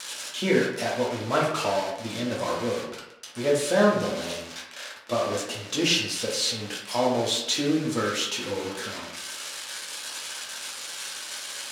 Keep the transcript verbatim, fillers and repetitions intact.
Here, at what we might call the end of our road, we had found the lane, but with conditions that seemed almost too adverse to overcome.